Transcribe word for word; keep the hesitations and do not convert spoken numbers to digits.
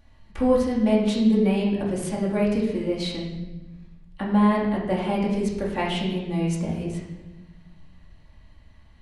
Porter mentioned the name of a celebrated physician, a man at the head of his profession in those days.